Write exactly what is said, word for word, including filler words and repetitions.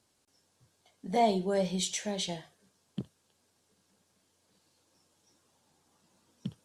They were his treasure.